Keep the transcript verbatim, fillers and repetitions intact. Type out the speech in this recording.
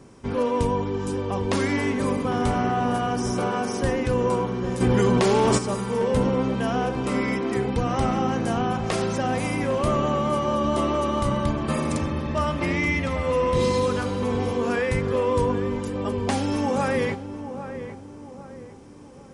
Ako'y umasa sa'yo, lubos akong nagtitiwala sa iyo. Panginoon, ang buhay ko, ang buhay